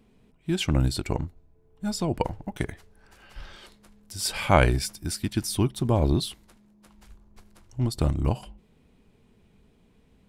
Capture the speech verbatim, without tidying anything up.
Hier ist schon der nächste Turm. Ja, sauber. Okay. Das heißt, es geht jetzt zurück zur Basis. Warum ist da ein Loch?